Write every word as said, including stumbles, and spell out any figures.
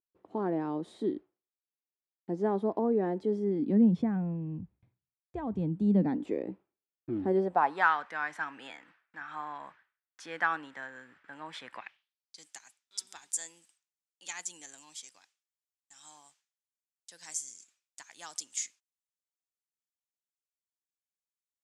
化疗室，才知道说哦，原来就是有点像吊点滴的感觉。嗯，他就是把药吊在上面，然后接到你的人工血管，就打就把针压进你的人工血管，然后就开始打药进去。